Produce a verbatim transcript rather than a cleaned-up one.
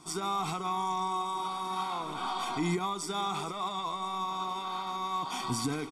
زهرا یا زهرا ز